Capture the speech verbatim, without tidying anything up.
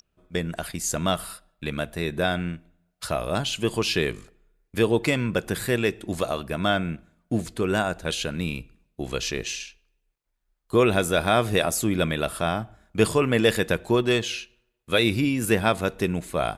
בן אחיסמך למטה דן, חרש וחושב, ורוקם בתחלת ובארגמן, ובתולעת השני ובשש. כל הזהב העשוי למלאכה, בכל מלאכת הקודש, ויהי זהב התנופה,